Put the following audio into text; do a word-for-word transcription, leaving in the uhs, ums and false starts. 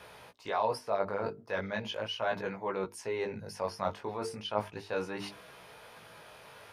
Die Aussage, der Mensch erscheint in Holozän, ist aus naturwissenschaftlicher Sicht